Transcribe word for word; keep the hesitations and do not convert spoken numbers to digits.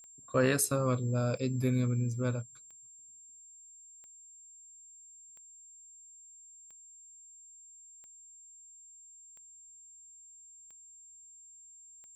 كويسة ولا ايه الدنيا بالنسبة لك؟